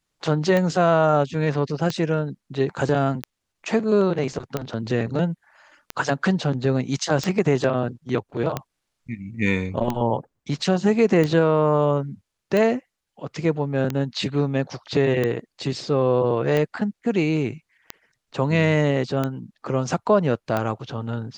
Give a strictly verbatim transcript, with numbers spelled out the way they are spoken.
전쟁사 중에서도 사실은 이제 가장 최근에 있었던 전쟁은 가장 큰 전쟁은 이 차 세계대전이었고요. 예, 어, 이 차 세계대전 때 어떻게 보면은 지금의 국제 질서의 큰 틀이 예, 정해진 그런 사건이었다라고 저는